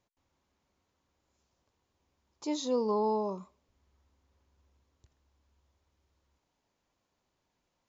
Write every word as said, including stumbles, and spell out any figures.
тяжело